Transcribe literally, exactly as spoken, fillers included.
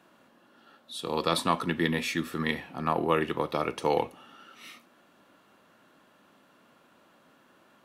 So that's not going to be an issue for me. I'm not worried about that at all.